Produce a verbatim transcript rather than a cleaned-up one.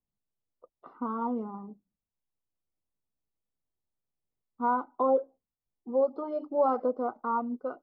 हाँ यार। हाँ, और वो तो एक वो आता था आम का,